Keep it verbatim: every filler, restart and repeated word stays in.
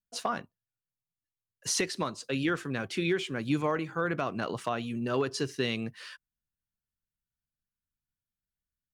That's fine. Six months, a year from now, two years from now, you've already heard about Netlify. You know it's a thing.